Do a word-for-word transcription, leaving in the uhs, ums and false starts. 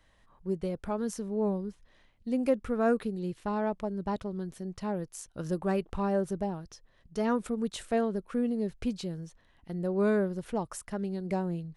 with their promise of warmth, lingered provokingly far up on the battlements and turrets of the great piles about, down from which fell the crooning of pigeons and the whir of the flocks coming and going.